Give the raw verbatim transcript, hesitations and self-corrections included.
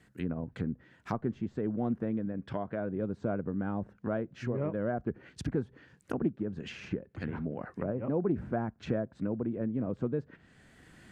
you know, can how can she say one thing and then talk out of the other side of her mouth, right? Shortly yep. thereafter. It's because nobody gives a shit anymore, right? Yep. Nobody fact checks, nobody, and you know, so this,